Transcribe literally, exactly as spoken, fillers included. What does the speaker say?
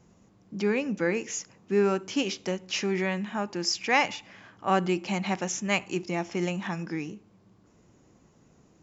during breaks we will teach the children how to stretch or they can have a snack if they are feeling hungry